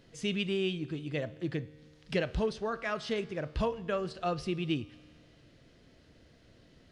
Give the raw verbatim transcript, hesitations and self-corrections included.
C B D, you could you get a, you could get a post-workout shake to get a potent dose of C B D.